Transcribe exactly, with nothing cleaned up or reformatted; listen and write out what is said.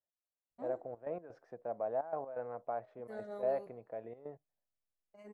Era Hum? com vendas que você trabalhava ou era na parte mais Não, técnica ali?